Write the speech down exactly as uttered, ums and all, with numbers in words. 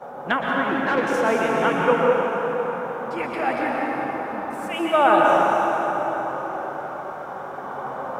Not pretty, not exciting, not joking. Dear God, you're... save us!